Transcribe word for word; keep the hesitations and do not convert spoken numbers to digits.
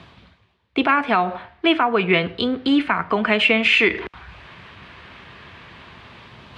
第八条，立法委员应依法公开宣誓。